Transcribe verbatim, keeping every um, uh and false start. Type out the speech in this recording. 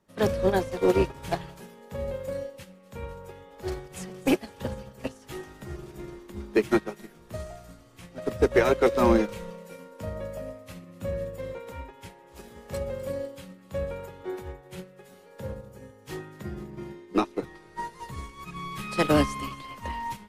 नफरत होना जरूरी होता है। भी नफरत नहीं कर सकती। देखना चाहती हूँ मैं तुमसे प्यार करता हूँ। नफरत। चलो आज देख लेते हैं।